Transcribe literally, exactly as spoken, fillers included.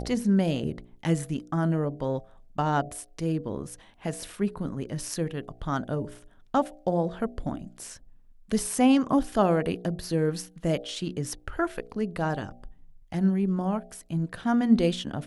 is made, as the Honorable Bob Stables has frequently asserted upon oath, of all her points. The same authority observes that she is perfectly got up, and remarks in commendation of